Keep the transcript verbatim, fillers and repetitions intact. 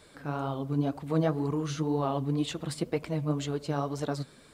alebo nejakú voňavú rúžu alebo niečo proste pekné v mojom živote, alebo zrazu